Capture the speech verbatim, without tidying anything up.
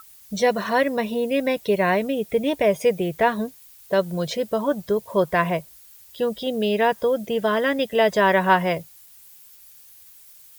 जब हर महीने मैं किराए में इतने पैसे देता हूँ, तब मुझे बहुत दुख होता है, क्योंकि मेरा तो दिवाला निकला जा रहा है।